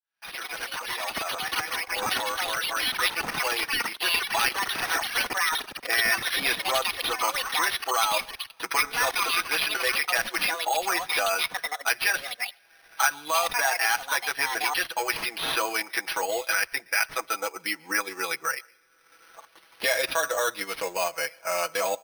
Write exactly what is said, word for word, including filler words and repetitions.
than everybody else out of or, or, or, or he's making the play, he's just fighting himself. And he has run the most crisp route to put himself in a position to make a catch, which he always does. I just, I love that aspect of him, that he just always seems so in control, and I think that's something that would be really, really great. Yeah, it's hard to argue with Olave. Uh, they all